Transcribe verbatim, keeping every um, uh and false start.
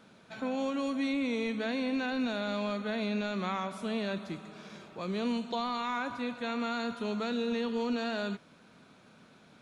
يحول به بيننا وبين معصيتك ومن طاعتك ما تبلغنا